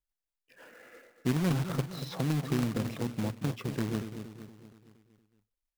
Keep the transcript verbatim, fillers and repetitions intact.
Эргээд харахад сумын төвийн барилгууд модны чөлөөгөөр